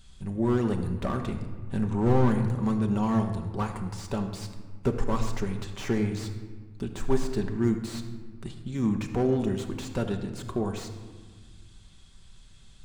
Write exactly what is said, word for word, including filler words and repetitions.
and whirling and darting and roaring among the gnarled and blackened stumps, the prostrate trees, the twisted roots, the huge boulders which studded its course.